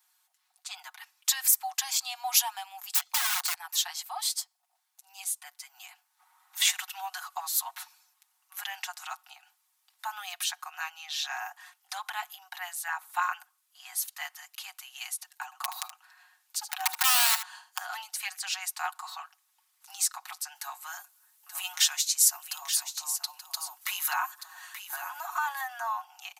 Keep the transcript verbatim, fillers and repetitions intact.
Dzień dobry. Czy współcześnie możemy mówić o na trzeźwość? Niestety nie. Wśród młodych osób wręcz odwrotnie. Panuje przekonanie, że dobra impreza, fan jest wtedy, kiedy jest alkohol. Co prawda oni twierdzą, że jest to alkohol niskoprocentowy. W większości są to, to, to, to piwa, no ale no nie,